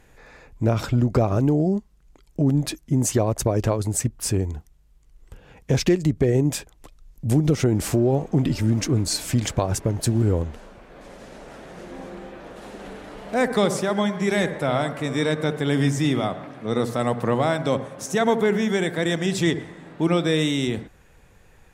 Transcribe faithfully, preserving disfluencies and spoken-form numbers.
nach Lugano und ins Jahr zweitausendsiebzehn. Er stellt die Band wunderschön vor und ich wünsche uns viel Spaß beim Zuhören. Ecco, siamo in diretta, anche in diretta televisiva. Loro stanno provando. Stiamo per vivere, cari amici, uno dei